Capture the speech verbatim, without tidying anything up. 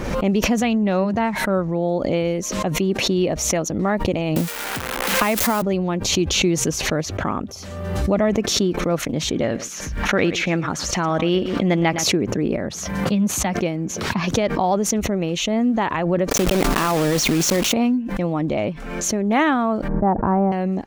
And because I know that her role is a V P of sales and marketing, I probably want to choose this first prompt. What are the key growth initiatives for Atrium Hospitality in the next two or three years? In seconds, I get all this information that I would have taken hours researching in one day. So now that I am